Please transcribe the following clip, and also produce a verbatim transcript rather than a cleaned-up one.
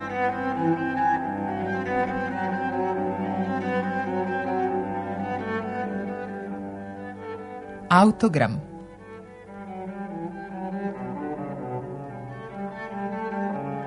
Autogram.